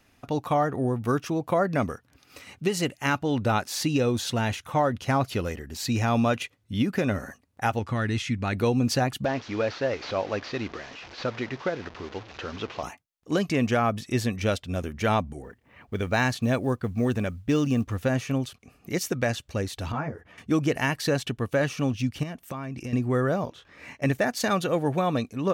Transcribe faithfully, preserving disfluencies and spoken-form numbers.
Apple Card or virtual card number. Visit apple.co slash card calculator to see how much you can earn. Apple Card issued by Goldman Sachs Bank U S A, Salt Lake City branch. Subject to credit approval. Terms apply. LinkedIn Jobs isn't just another job board. With a vast network of more than a billion professionals, it's the best place to hire. You'll get access to professionals you can't find anywhere else. And if that sounds overwhelming, look,